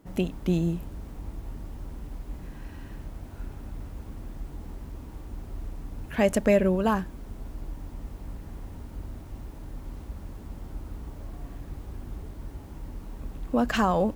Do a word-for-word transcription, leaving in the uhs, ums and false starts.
ติดีใครจะไปรู้ล่ะว่าเขา